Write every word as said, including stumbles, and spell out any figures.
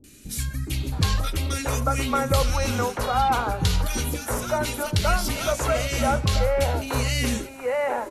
But my love will no pass. Cause you done so precious, yeah, yeah.